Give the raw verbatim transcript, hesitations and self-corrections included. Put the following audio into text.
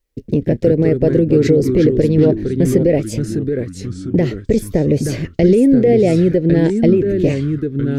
которые мои подруги уже успели про него насобирать. Да, представлюсь. Линда Леонидовна Литке.